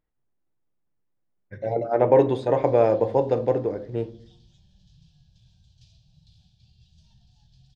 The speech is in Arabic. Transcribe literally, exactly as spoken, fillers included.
انا انا برضو الصراحه ب- بفضل برضو اغانيه.